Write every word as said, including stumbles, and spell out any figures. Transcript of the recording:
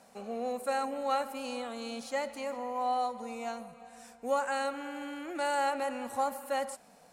فهو في عيشة راضية وأما من خفت